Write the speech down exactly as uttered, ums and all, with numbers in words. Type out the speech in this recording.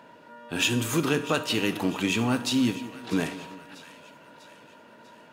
Je ne voudrais pas tirer de conclusion hâtive, mais